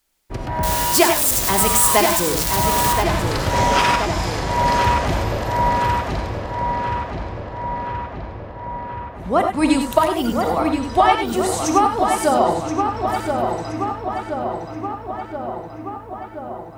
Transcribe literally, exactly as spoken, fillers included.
Just as expected. Just as expected. What were you fighting what for? Were you Why did you struggle so?